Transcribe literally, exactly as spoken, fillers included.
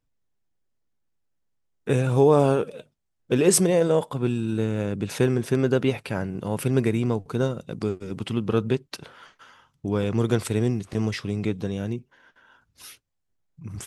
آه، هو الاسم ليه علاقة بال... بالفيلم. الفيلم ده بيحكي عن، هو فيلم جريمة وكده، ب- بطولة براد بيت ومورجان فريمن، اتنين مشهورين جدا يعني.